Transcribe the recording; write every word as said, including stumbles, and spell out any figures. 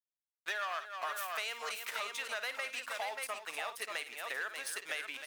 There are, are family coaches. Now, they may be called something else. It may be therapists. It may be